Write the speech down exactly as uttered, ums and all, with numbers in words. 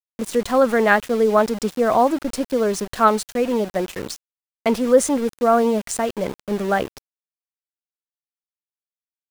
Mister Tulliver naturally wanted to hear all the particulars of Tom's trading adventures, and he listened with growing excitement and delight.